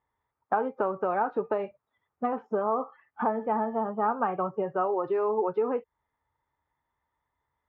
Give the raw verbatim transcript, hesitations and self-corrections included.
然后去走走，然后除非那个时候很想很想很想要买东西的时候，我就我就会